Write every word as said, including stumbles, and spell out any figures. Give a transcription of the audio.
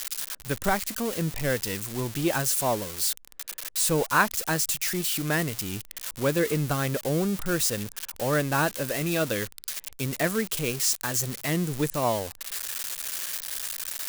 The practical imperative will be as follows. So act as to treat humanity, whether in thine own person or in that of any other, in every case as an end withal.